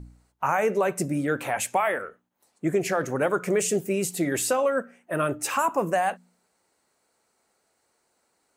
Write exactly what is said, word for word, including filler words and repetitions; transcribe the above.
I'd like to be your cash buyer. You can charge whatever commission fees to your seller, and on top of that,